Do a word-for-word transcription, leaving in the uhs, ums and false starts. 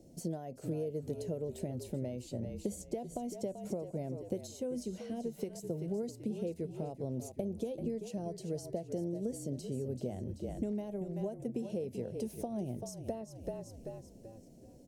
and I created the Total Transformation, the step-by-step program that shows you how to fix the worst behavior problems and get your child to respect and listen to you again, no matter what the behavior, defiance, back, back, back, back.